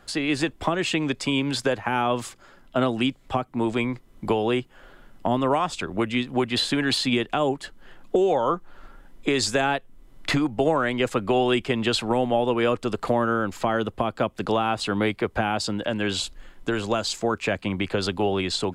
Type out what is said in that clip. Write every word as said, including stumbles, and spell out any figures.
See, is it punishing the teams that have an elite puck-moving goalie on the roster? Would you would you sooner see it out, or is that too boring if a goalie can just roam all the way out to the corner and fire the puck up the glass or make a pass, and, and there's there's less forechecking because the goalie is so